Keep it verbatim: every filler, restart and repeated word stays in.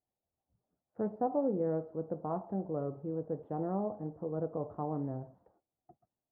For several years with the "Boston Globe" he was a general and political columnist.